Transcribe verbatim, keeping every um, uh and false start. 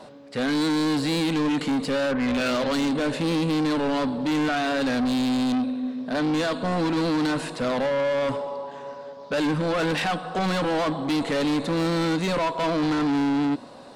تنزيل الكتاب لا ريب فيه من رب العالمين. أم يقولون افتراه بل هو الحق من ربك لتنذر قوما